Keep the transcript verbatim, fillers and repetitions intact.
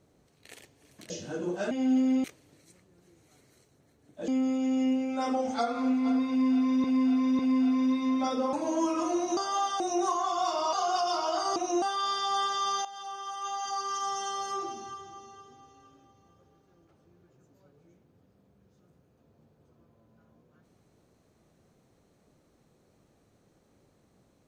أشهد أن أن محمد رسول الله.